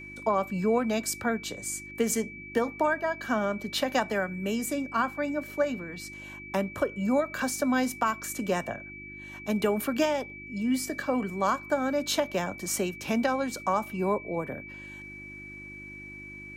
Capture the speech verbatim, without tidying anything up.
off your next purchase. Visit built bar dot com to check out their amazing offering of flavors and put your customized box together. And don't forget, use the code LOCKEDON at checkout to save ten dollars off your order.